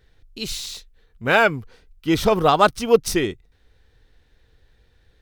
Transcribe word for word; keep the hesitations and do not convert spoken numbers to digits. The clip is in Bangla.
ইশ্, ম্যাম, কেশব রাবার চিবোচ্ছে।